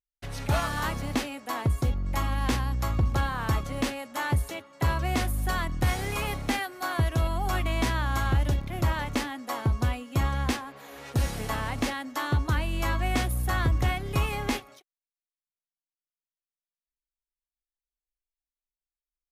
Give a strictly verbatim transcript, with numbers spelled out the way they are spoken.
बाजरे दा सिट्टा बाजरे दा सिट्टा वे असा तली ते मरोड़िया रुठड़ा जांदा माइया रुठड़ा जांदा माइया वे असा गली विच